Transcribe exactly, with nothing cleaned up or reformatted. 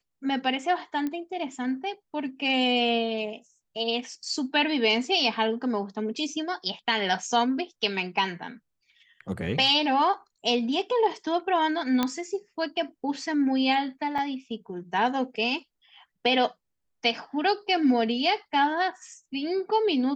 Me parece bastante interesante porque es supervivencia y es algo que me gusta muchísimo y están los zombies que me encantan. Ok. Pero el día que lo estuve probando, no sé si fue que puse muy alta la dificultad o qué, pero te juro que moría cada cinco minutos